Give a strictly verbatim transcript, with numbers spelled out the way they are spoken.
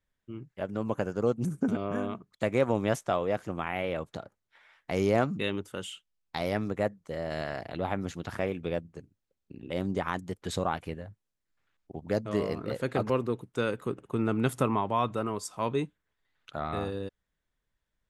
مم. يا ابن امك هتطردني. اه. كنت اجيبهم يا اسطى وياكلوا معايا وبتاع. ايام. جامد فشخ. ايام بجد، آه، الواحد مش متخيل بجد الايام دي عدت بسرعه كده. وبجد اه انا ال- فاكر أكتر. برضو كنت كن- كنا بنفطر مع بعض انا واصحابي. اه.